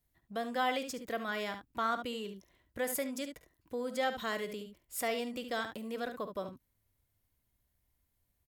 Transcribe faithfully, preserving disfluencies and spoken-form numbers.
ബംഗാളി ചിത്രമായ പാപിയിൽ പ്രൊസെൻജിത്ത്, പൂജ ഭാരതി, സയന്തിക എന്നിവർക്കൊപ്പം